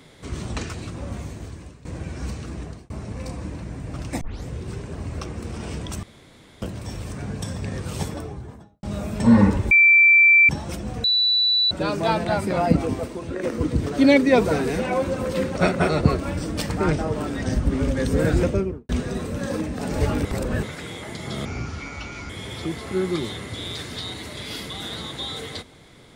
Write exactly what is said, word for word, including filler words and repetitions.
किनार दिया था